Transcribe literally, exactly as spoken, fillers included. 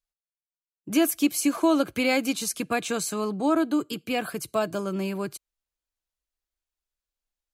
Детский психолог периодически почесывал бороду, и перхоть падала на его тело.